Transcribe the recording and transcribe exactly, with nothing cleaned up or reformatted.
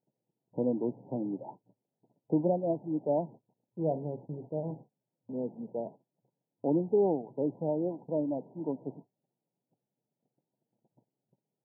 저는 노시창입니다. 두 분 안녕하십니까? 예, 안녕하십니까? 안녕하십니까? 오늘도 러시아의 우크라이나 침공 소식